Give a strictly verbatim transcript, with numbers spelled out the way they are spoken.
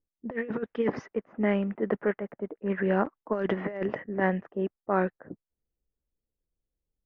The river gives its name to the protected area called Veld Landscape Park.